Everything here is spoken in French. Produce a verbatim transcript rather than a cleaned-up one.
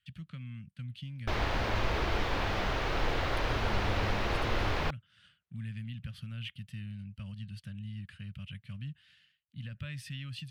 petit peu comme Tom King, où il avait mis le personnage qui était une parodie de Stan Lee créé par Jack Kirby. Il n'a pas essayé aussi de